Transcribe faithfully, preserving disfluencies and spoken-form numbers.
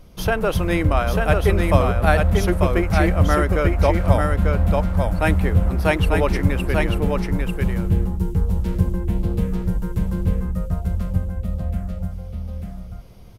Send us an email Send at info at superbeachy america dot com. Thank you, and thanks for watching this video. Thanks for watching this video.